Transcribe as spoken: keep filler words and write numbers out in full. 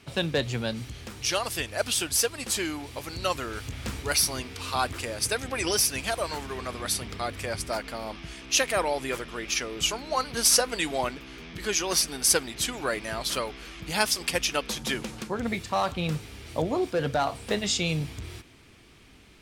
Jonathan Benjamin. Jonathan, episode seventy-two of Another Wrestling Podcast. Everybody listening, head on over to another wrestling podcast dot com. Check out all the other great shows from one to seventy-one, because you're listening to seventy-two right now, so you have some catching up to do. We're going to be talking a little bit about finishing